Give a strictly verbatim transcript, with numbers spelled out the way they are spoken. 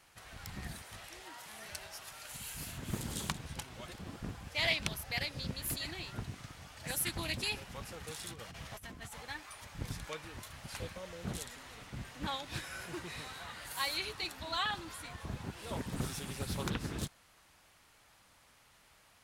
Pera aí, moço, pera aí, me, me ensina aí. Eu seguro aqui? Pode sentar e segurar. Posso sentar e segurar? Você pode soltar a mão também. Não. Aí a gente tem que pular ou não precisa? Não, se você quiser só descer.